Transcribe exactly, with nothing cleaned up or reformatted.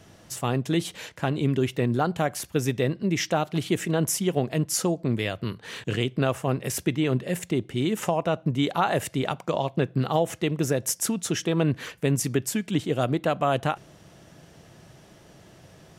Feindlich kann ihm durch den Landtagspräsidenten die staatliche Finanzierung entzogen werden. Redner von S P D und F D P forderten die AfD-Abgeordneten auf, dem Gesetz zuzustimmen, wenn sie bezüglich ihrer Mitarbeiter